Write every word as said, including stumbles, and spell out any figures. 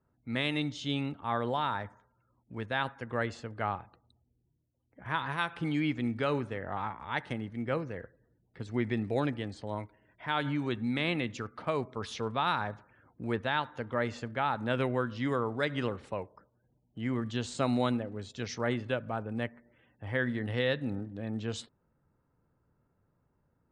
managing our life without the grace of God. How, how can you even go there? I, I can't even go there because we've been born again so long. How you would manage or cope or survive without the grace of God. In other words, you are a regular folk. You were just someone that was just raised up by the neck, the hair of your head, and, and just